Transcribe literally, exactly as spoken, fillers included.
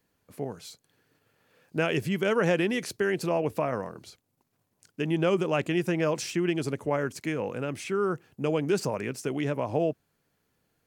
force. Now, if you've ever had any experience at all with firearms, then you know that like anything else, shooting is an acquired skill. And I'm sure, knowing this audience, that we have a whole